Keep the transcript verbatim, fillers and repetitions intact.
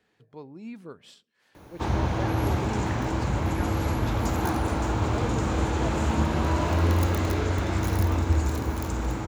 believers, which